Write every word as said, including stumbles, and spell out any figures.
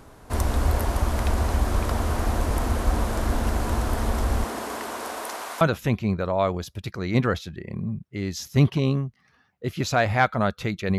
Kind of thinking that I was particularly interested in is thinking, if you say, how can I teach anyone